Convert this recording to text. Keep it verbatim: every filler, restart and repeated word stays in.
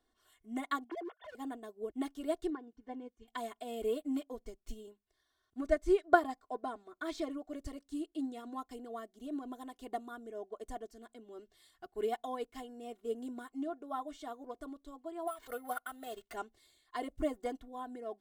na angĩ makegana naguo, na kĩrĩa kĩmanyitithanĩtie aya erĩ nĩ ũteti. Mũteti Barack Obama aciarirwo kũrĩ tarĩki inya mwaka-inĩ wa ngiri ĩmwe magana kenda ma mĩrongo ĩtandatũ na ĩmwe, kũrĩa oĩkaine thĩ ng'ima nĩ ũndũ wa gũcagũrwo ta mũtongoria wa bũrũri wa Amerika arĩ president wa mĩrongo